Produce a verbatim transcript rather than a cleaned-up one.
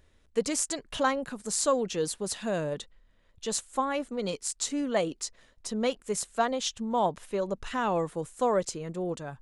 The distant clank of the soldiers was heard, just five minutes too late to make this vanished mob feel the power of authority and order.